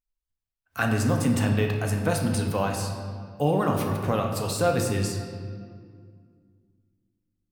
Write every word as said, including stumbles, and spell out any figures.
and is not intended as investment advice or an offer of products or services